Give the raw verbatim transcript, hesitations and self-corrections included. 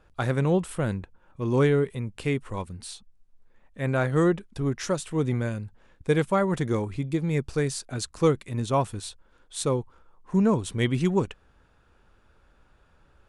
I have an old friend, a lawyer in K province, and I heard through a trustworthy man that if I were to go, he'd give me a place as clerk in his office, so who knows, maybe he would."